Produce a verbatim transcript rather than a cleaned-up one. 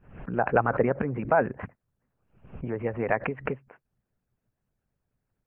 la, la materia principal. Y yo decía, ¿será que es que esto